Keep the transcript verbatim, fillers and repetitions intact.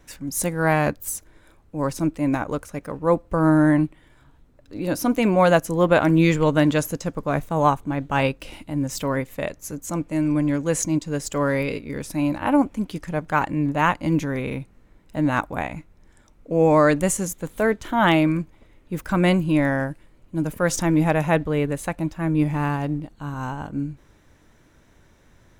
from cigarettes or something that looks like a rope burn, you know, something more that's a little bit unusual than just the typical, I fell off my bike and the story fits. It's something when you're listening to the story, you're saying, I don't think you could have gotten that injury in that way. Or this is the third time you've come in here. You know, the first time you had a head bleed, the second time you had um,